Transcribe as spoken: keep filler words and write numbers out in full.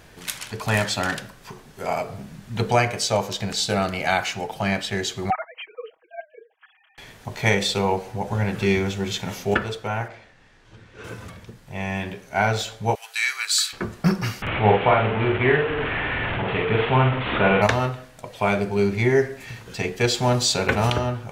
the clamps aren't, uh, the blank itself is going to sit on the actual clamps here, so we want to make sure those are connected. Okay, so what we're going to do is we're just going to fold this back, and as what we'll do is we'll apply the glue here, we'll take this one, set it on, apply the glue here, take this one, set it on,